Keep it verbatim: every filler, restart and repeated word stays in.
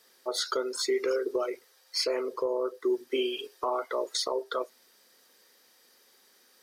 was considered by Samcor to be part of South Africa.